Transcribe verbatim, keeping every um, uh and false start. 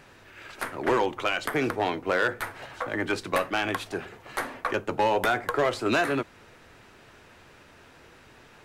A world-class ping-pong player. I can just about manage to get the ball back across the net in a